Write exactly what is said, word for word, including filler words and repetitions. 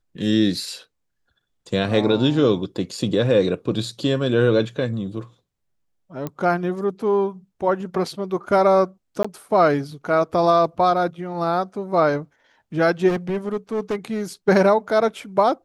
Isso. Tem a regra do Ah, jogo, tem que seguir a regra. Por isso que é melhor jogar de carnívoro. aí o carnívoro, tu pode ir pra cima do cara, tanto faz. O cara tá lá paradinho lá, tu vai. Já de herbívoro, tu tem que esperar o cara te bater